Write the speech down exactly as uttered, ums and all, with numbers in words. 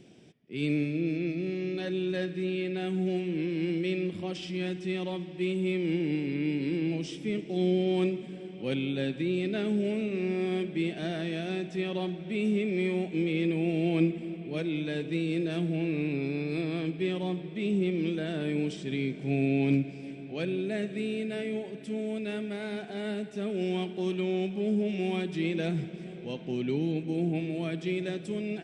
إن الذين هم من خشية ربهم مشفقون والذين هم بآيات ربهم يؤمنون والذين هم بربهم لا يشركون والذين يؤتون ما آتوا وقلوبهم وجلة وقلوبهم وجلة